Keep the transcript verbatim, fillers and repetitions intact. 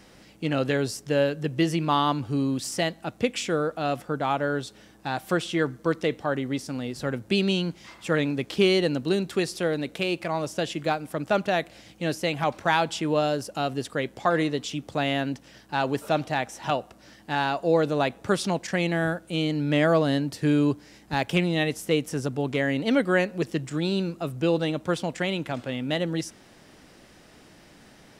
You know, there's the, the busy mom who sent a picture of her daughter's uh, first year birthday party recently, sort of beaming, showing the kid and the balloon twister and the cake and all the stuff she'd gotten from Thumbtack, you know, saying how proud she was of this great party that she planned uh, with Thumbtack's help. Uh, or the like personal trainer in Maryland who uh, came to the United States as a Bulgarian immigrant with the dream of building a personal training company. I met him recently.